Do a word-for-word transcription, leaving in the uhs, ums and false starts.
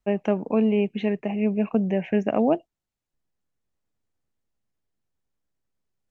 طب قولي، كشري التحرير بياخد فرز اول؟